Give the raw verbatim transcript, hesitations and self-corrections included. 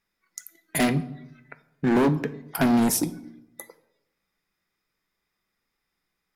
and looked uneasy.